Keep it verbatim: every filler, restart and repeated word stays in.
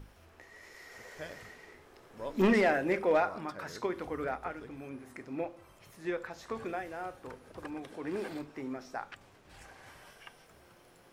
犬や猫は、まあ、賢いところがあると思うんですけども、羊は賢くないなと子供心に思っていました。